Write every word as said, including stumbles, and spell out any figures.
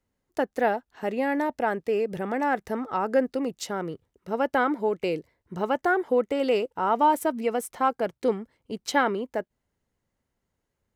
तत्र हर्याणाप्रान्ते भ्रमणार्थम् आगन्तुम् इच्छामि भवतां होटेल् भवतां होटेले आवासव्यवस्था कर्तुम् इच्छामि तत्